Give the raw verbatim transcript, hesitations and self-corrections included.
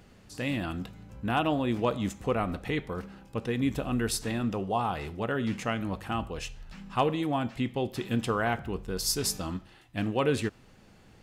understand not only what you've put on the paper, but they need to understand the why. What are you trying to accomplish? How do you want people to interact with this system? And what is your